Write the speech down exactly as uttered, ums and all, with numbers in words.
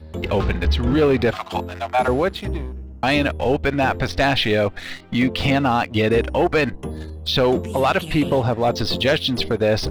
open. It's really difficult, and no matter what you do, try and open that pistachio, you cannot get it open. So a lot of people have lots of suggestions for this.